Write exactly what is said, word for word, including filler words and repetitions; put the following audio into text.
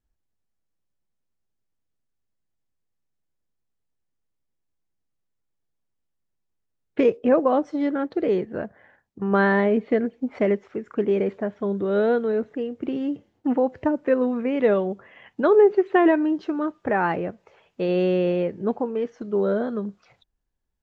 Fê, eu gosto de natureza, mas sendo sincera, se for escolher a estação do ano, eu sempre vou optar pelo verão. Não necessariamente uma praia. É, no começo do ano,